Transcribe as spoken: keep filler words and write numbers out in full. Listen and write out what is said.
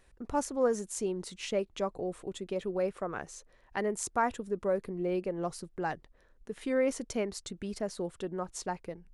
Impossible as it seemed to shake Jock off or to get away from us, and in spite of the broken leg and loss of blood, the furious attempts to beat us off did not slacken.